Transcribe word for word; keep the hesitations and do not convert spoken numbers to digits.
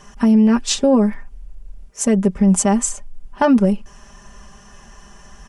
I am not sure, said the princess, humbly.